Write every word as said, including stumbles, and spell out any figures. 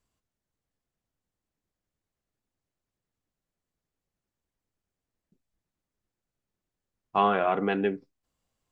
हाँ यार, मैंने